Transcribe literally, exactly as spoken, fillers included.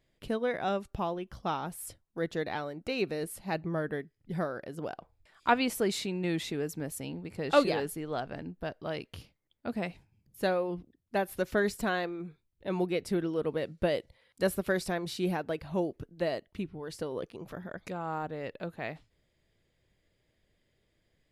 Killer of Polly Klaas, Richard Allen Davis, had murdered her as well. Obviously, she knew she was missing because oh, she yeah. was eleven, but like, okay. So that's the first time, and we'll get to it a little bit, but that's the first time she had like hope that people were still looking for her. Got it. Okay.